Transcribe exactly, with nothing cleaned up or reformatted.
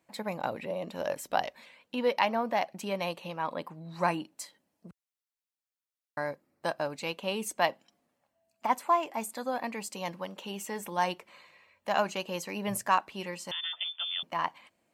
to bring O J into this, but even I know that D N A came out like right for the O J case, but that's why I still don't understand when cases like the O J case or even Scott Peterson, that